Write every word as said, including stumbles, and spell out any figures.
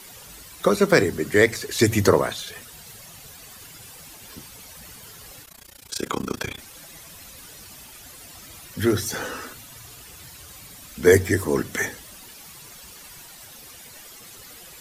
Cosa farebbe Jax se ti trovasse? Secondo te? Giusto. Vecchie colpe.